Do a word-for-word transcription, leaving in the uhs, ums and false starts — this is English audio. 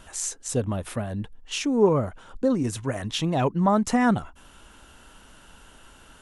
"Yes," said my friend. "Sure, Billy is ranching out in Montana."